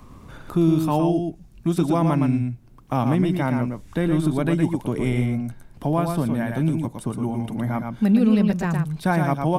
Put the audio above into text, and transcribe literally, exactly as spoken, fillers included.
คือเขารู้สึกว่ามันอ่าไม่มีการแบบได้รู้สึกว่าได้อยู่กับตัวเองเพราะว่าส่วนใหญ่ต้องอยู่กับส่วนรวมถูกไหมครับเหมือนอยู่โรงเรียนประจำใช่ครับเพราะว่า